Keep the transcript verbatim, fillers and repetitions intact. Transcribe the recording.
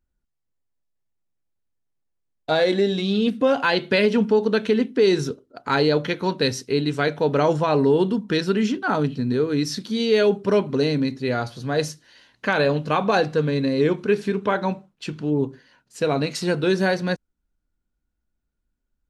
Aí ele limpa, aí perde um pouco daquele peso. Aí é o que acontece? Ele vai cobrar o valor do peso original, entendeu? Isso que é o problema, entre aspas. Mas, cara, é um trabalho também, né? Eu prefiro pagar um, tipo, sei lá, nem que seja dois reais mais.